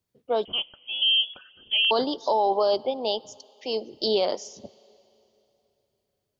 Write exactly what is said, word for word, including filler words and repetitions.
project slowly over the next few years.